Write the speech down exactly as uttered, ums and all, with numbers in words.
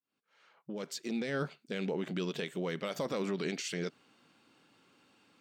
what's in there and what we can be able to take away. But I thought that was really interesting. That